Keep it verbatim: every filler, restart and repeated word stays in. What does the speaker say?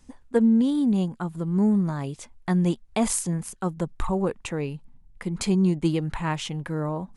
the meaning of the moonlight and the essence of the poetry," continued the impassioned girl.